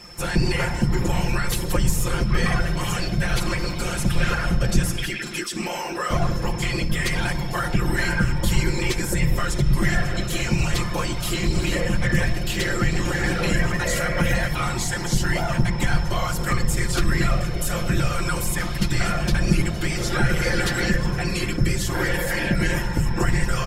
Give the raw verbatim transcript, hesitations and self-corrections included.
We won't wrestle for your son back. A hundred thousand make them guns clap. Or just keep to get your mom robbed. Broke in the game like a burglary. Kill niggas in first degree. You get money, boy, you kill me. I got the care in the remedy. I trap a half on the symmetry. I got bars, penitentiary. Tough love, no sympathy. I need a bitch like Hillary. I need a bitch ready to feel me. Run it up.